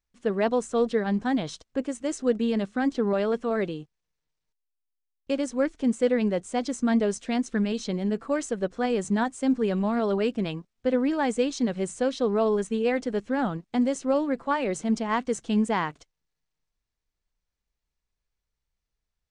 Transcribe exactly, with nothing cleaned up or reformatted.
the rebel soldier unpunished, because this would be an affront to royal authority. It is worth considering that Segismundo's transformation in the course of the play is not simply a moral awakening, but a realization of his social role as the heir to the throne, and this role requires him to act as kings act.